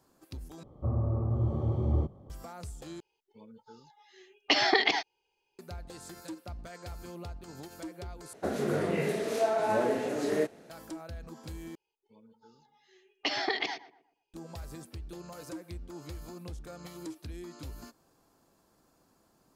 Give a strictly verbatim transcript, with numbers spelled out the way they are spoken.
Mais respeito nós é que tu vivo nos caminhos estreitos.